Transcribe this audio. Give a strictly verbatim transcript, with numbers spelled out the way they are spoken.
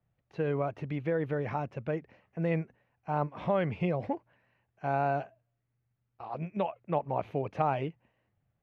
to uh, to be very, very hard to beat. And then um, Home Hill, uh, uh, not not my forte.